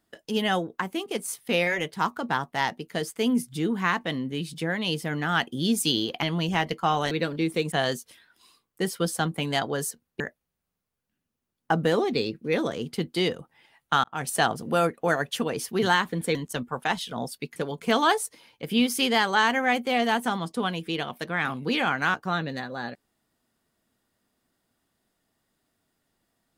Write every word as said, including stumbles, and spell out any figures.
you know, I think it's fair to talk about that because things do happen. These journeys are not easy. And we had to call it, we don't do things because this was something that was your ability really to do uh, ourselves or, or our choice. We laugh and say some professionals because it will kill us. If you see that ladder right there, that's almost twenty feet off the ground. We are not climbing that ladder.